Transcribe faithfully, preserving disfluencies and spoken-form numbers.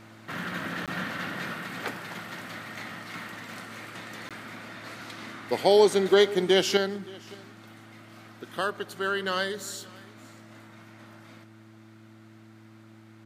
The hull is in great condition. The carpet's very nice.